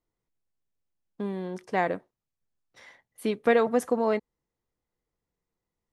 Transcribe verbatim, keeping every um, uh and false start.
Mm, claro. Sí, pero pues como ven,